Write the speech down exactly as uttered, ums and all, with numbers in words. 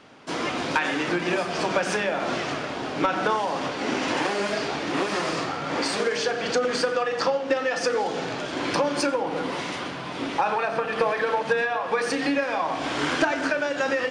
Allez, les deux leaders qui sont passés euh, maintenant sous le chapiteau. Nous sommes dans les trente dernières secondes. trente secondes avant la fin du temps réglementaire. Voici le leader, Ty Tremède, l'Américain.